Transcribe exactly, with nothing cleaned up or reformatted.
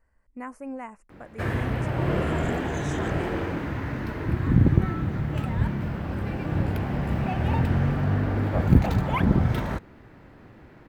Nothing left but the